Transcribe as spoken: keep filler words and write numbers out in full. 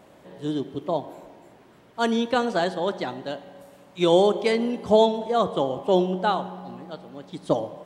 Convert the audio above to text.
就是不动。啊，你刚才所讲的有天空要走中道，我们要怎么去走？